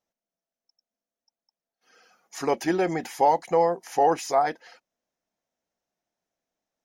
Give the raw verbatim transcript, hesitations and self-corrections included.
Flottille mit Fawkner, Forsyth